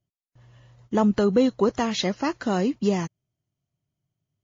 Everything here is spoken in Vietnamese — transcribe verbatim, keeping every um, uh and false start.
lòng từ bi của ta sẽ phát khởi và